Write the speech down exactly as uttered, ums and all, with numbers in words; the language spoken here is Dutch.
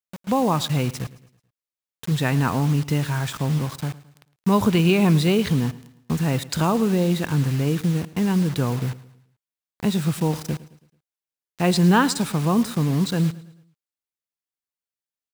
Boas heette. Toen zei Naomi tegen haar schoondochter: mogen de Heer hem zegenen, want hij heeft trouw bewezen aan de levenden en aan de doden. En ze vervolgde: hij is een naaste verwant van ons en